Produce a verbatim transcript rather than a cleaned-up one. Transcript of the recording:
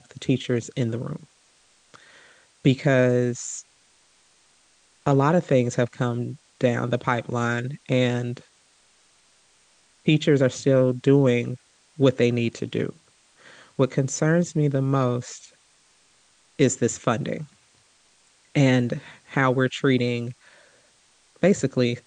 the teachers in the room, because a lot of things have come down the pipeline and teachers are still doing what they need to do. What concerns me the most is this funding and how we're treating basically